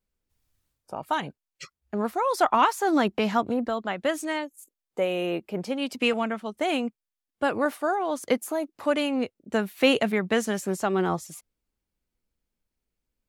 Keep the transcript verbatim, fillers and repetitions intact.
It's all fine. And referrals are awesome. Like, they help me build my business. They continue to be a wonderful thing. But referrals, it's like putting the fate of your business in someone else's.